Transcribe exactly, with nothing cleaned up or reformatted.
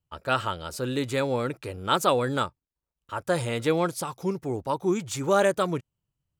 म्हाका हांगासल्लें जेवण केन्नाच आवडना, आतां हें जेवण चाखून पळोवपाकूय जीवार येता म्हज्या.